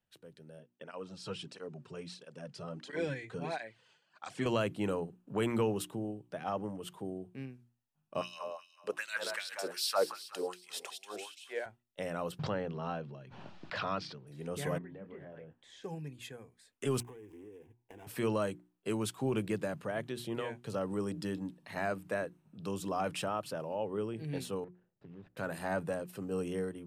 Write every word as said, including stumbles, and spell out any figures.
expecting that. And I was in such a terrible place at that time, too. Really? Why? I feel like, you know, Waiting Goal was cool. The album was cool. Mm. Uh, but then I just got into the cycle of doing these tours. Yeah. And I was playing live, like, constantly, you know, yeah, so I, I never had like, a, so many shows. It was crazy, yeah. And I feel like it was cool to get that practice, you know, because yeah. I really didn't have that those live chops at all, really. Mm-hmm. And so to kind of have that familiarity